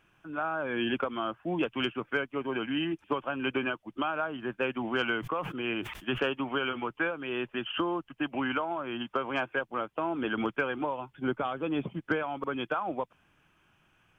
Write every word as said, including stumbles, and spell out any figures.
Là, euh, il est comme un fou. Il y a tous les chauffeurs qui sont autour de lui. Ils sont en train de lui donner un coup de main. Là, ils essayent d'ouvrir le coffre, mais ils essayent d'ouvrir le moteur, mais c'est chaud, tout est brûlant et ils peuvent rien faire pour l'instant. Mais le moteur est mort. Hein. Le Karajan est super en bon état. On voit